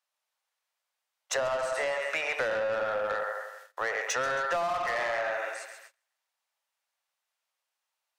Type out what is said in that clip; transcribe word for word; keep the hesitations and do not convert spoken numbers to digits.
Justin Bieber, Richard Dawkins.